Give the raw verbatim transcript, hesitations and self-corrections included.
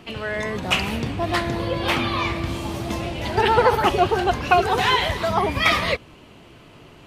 And we're done. Bye-bye!